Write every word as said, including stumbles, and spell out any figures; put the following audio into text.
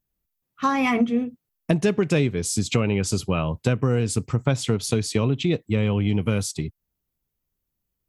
Hi, Andrew. And Deborah Davis is joining us as well. Deborah is a professor of sociology at Yale University.